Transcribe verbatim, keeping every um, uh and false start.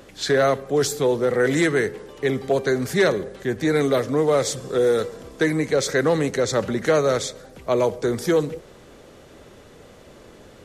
Se ha puesto de relieve el potencial que tienen las nuevas eh, técnicas genómicas aplicadas a la obtención